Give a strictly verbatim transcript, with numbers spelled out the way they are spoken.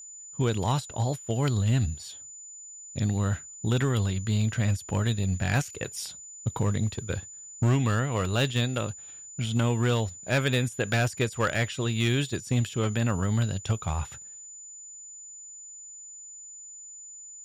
who had lost all four limbs and were literally being transported in baskets, according to the rumor or legend. Uh, there's no real evidence that baskets were actually used. It seems to have been a rumor that took off.